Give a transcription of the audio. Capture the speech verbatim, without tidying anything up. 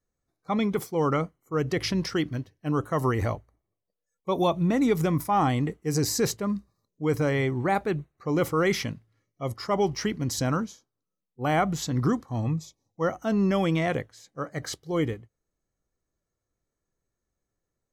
coming to Florida for addiction treatment and recovery help. But what many of them find is a system with a rapid proliferation of troubled treatment centers, labs, and group homes where unknowing addicts are exploited.